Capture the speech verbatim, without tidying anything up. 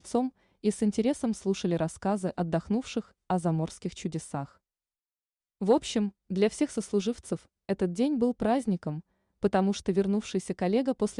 отцом и с интересом слушали рассказы отдохнувших о заморских чудесах. В общем, для всех сослуживцев этот день был праздником, потому что вернувшийся коллега после